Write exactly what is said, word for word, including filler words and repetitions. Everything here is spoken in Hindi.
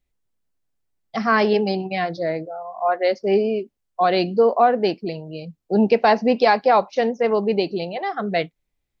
हाँ, ये मेन में आ जाएगा। और ऐसे ही और एक दो और देख लेंगे, उनके पास भी क्या क्या ऑप्शन है वो भी देख लेंगे ना हम बैठ।